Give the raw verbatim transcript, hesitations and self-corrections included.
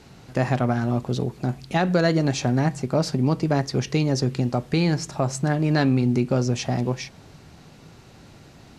teher a vállalkozóknak. Ebből egyenesen látszik az, hogy motivációs tényezőként a pénzt használni nem mindig gazdaságos.